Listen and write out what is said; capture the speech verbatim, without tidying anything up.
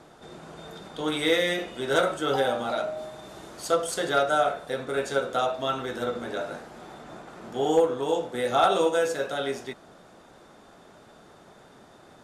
तो ये विदर्भ जो है हमारा सबसे ज़्यादा टेम्परेचर तापमान विदर्भ में जा रहा है। वो लोग बेहाल हो गए सैंतालीस डिग्री